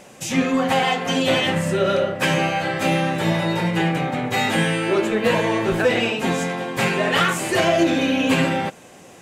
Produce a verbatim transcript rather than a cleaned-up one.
You had the answer. What's your name? The things that I say.